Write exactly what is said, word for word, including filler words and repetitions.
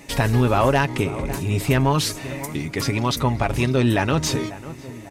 esta nueva hora que iniciamos y que seguimos compartiendo en la noche.